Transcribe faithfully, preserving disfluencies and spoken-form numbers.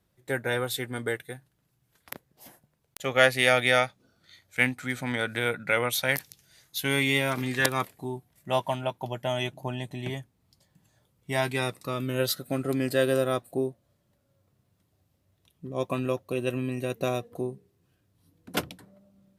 Driver seat में बैठ के। सो गाइस ये आ गया front view from your driver side. सो ये मिल जाएगा आपको लॉक अनलॉक का बटन ये खोलने के लिए। ये आ गया आपका मिरर्स का कंट्रोल मिल जाएगा इधर आपको, लॉक अनलॉक का इधर में मिल जाता है आपको।